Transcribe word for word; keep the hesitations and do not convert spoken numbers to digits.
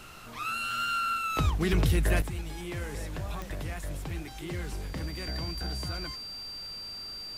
We them kids that's in ears. Pump the gas and spin the gears. Gonna get it going to the sun.